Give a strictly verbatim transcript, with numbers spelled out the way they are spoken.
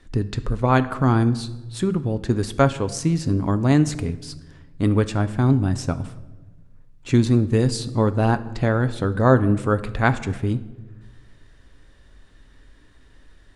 to provide crimes suitable to the special season or landscapes in which I found myself. Choosing this or that terrace or garden for a catastrophe,